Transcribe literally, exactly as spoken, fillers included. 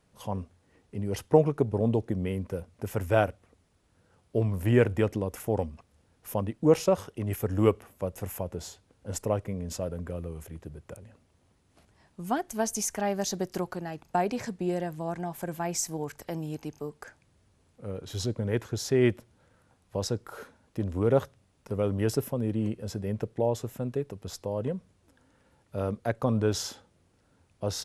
gaan en die oorspronklike brondokumente te verwerp om weer deel te laat vorm van die oorsig en die verloop wat vervat is in Striking Inside Anglo of Rita Battalion. Wat was die skrywer se betrokkenheid by die gebeure waarna verwys word in hierdie boek? Uh, soos ek net gesê het, was ek teenwoordig terwyl die meeste van hierdie insidente plaasgevind het op 'n stadium. Um, ek kan dus as